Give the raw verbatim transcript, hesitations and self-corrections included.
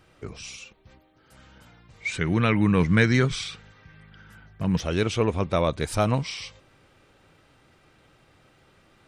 Según algunos medios, vamos, ayer solo faltaba Tezanos